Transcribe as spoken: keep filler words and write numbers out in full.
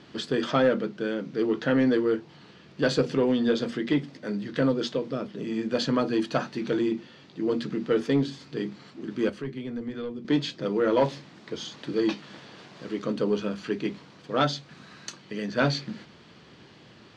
stay higher, but uh, they were coming, they were just a throw-in, just a free kick, and you cannot stop that. It doesn't matter if tactically you want to prepare things, they will be a free kick in the middle of the pitch. That were a lot, because today every contact was a free kick for us, against us.